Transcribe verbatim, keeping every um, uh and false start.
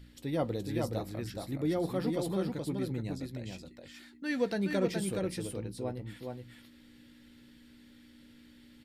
что я, блядь, звезда, звезда. Либо я ухожу, либо посмотрим, как вы без меня затащите. Ну и вот они, ну короче, вот они, короче, ссорятся в этом плане.